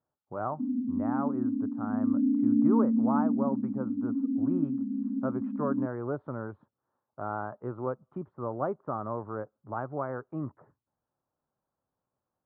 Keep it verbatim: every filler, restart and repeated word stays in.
Well, now is the time to do it. Why? Well, because this League of Extraordinary Listeners uh, is what keeps the lights on over at Livewire Incorporated.